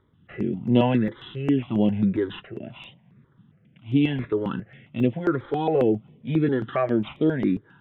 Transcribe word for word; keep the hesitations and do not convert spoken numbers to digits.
to knowing that He is the one who gives to us. He is the one. And if we were to follow, even in Proverbs thirty,